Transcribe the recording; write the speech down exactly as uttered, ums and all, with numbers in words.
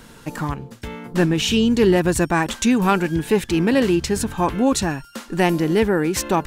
Icon. The machine delivers about two hundred fifty milliliters of hot water, then delivery stops